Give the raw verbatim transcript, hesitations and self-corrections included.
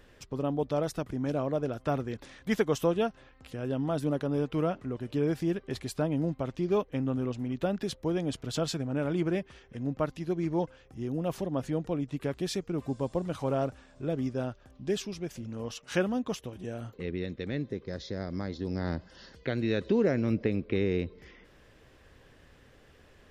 Podrán votar hasta primera hora de la tarde. Dice Costoya que haya más de una candidatura, lo que quiere decir es que están en un partido en donde los militantes pueden expresarse de manera libre, en un partido vivo y en una formación política que se preocupa por mejorar la vida de sus vecinos. Germán Costoya. Evidentemente que haxa máis dunha candidatura non ten que